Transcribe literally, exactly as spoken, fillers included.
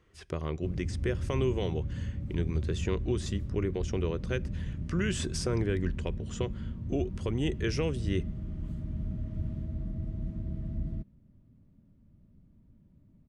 par un groupe d'experts fin novembre. Une augmentation aussi pour les pensions de retraite, plus cinq virgule trois pour cent au premier janvier.